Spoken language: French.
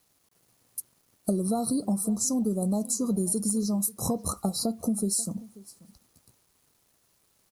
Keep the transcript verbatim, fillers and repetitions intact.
Elle varie en fonction de la nature des exigences propres à chaque confession.